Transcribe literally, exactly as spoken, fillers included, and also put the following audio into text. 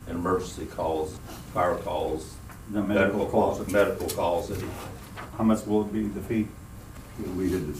and emergency calls, fire calls, no, medical, medical calls, medical calls. How much will it be, the fee? We did this